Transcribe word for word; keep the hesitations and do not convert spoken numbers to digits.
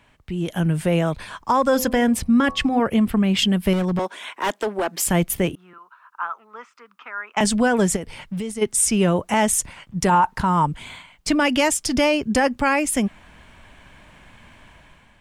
be unveiled. All those events, much more information available at the websites that you uh, listed, Carrie, as well as at visit cos dot com. To my guest today, Doug Price. And